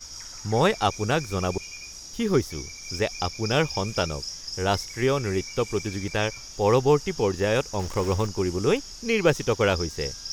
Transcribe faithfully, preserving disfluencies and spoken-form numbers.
মই আপোনাক জনাবলৈ সুখী হৈছো যে আপোনাৰ সন্তানক ৰাষ্ট্ৰীয় নৃত্য প্ৰতিযোগিতাৰ পৰৱৰ্তী পৰ্যায়ত অংশগ্ৰহণ কৰিবলৈ নিৰ্বাচিত কৰা হৈছে।